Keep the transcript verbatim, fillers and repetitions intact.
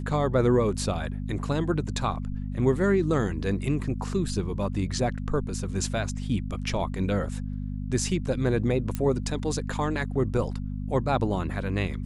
car by the roadside and clambered at the top, and were very learned and inconclusive about the exact purpose of this vast heap of chalk and earth, this heap that men had made before the temples at Karnak were built, or Babylon had a name.